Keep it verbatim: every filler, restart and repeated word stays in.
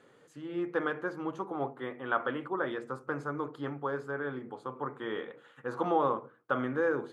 Sí, te metes mucho como que en la película y estás pensando quién puede ser el impostor, porque es como también de deducción